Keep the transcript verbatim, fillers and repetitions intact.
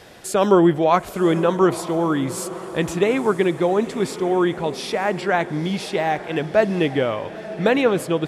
Summer, we've walked through a number of stories, and today we're going to go into a story called Shadrach, Meshach, and Abednego. Many of us know the